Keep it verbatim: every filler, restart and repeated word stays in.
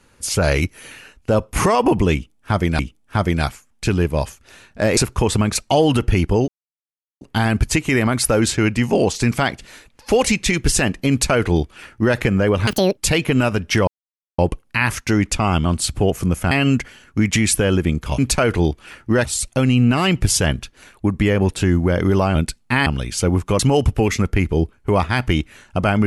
say they'll probably have enough, have enough to live off. Uh, it's, of course, amongst older people, and particularly amongst those who are divorced. In fact, forty-two percent in total reckon they will have to take another job after retirement on support from the family and reduce their living costs. In total, only nine percent would be able to uh, rely on family. So we've got a small proportion of people who are happy about moving